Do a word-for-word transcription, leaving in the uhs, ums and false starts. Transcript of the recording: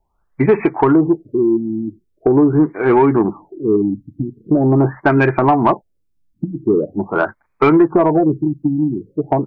Birisi kolojik e, kolojik evoidum e, onların sistemleri falan var. Bir şey var mesela. Öndeki arabanın için değil. Şu an